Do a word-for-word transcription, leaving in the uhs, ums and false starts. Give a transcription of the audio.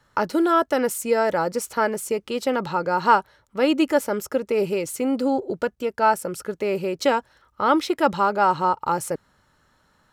अधुनातनस्य राजस्थानस्य केचन भागाः वैदिकसंस्कृतेः, सिन्धू उपत्यका संस्कृतेः च आंशिकभागाः आसन्।